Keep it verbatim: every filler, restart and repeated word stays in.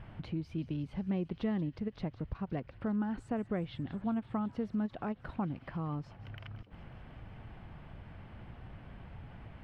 Two C Bs have made the journey to the Czech Republic for a mass celebration of one of France's most iconic cars.